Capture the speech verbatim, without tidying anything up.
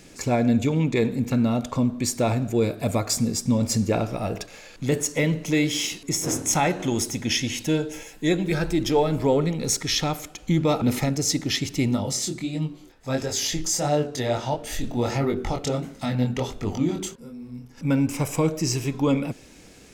kleinen Jungen, der in ein Internat kommt, bis dahin, wo er erwachsen ist, neunzehn Jahre alt. Letztendlich ist es zeitlos, die Geschichte. Irgendwie hat die Joanne Rowling es geschafft, über eine Fantasy-Geschichte hinauszugehen, weil das Schicksal der Hauptfigur Harry Potter einen doch berührt. Man verfolgt diese Figur im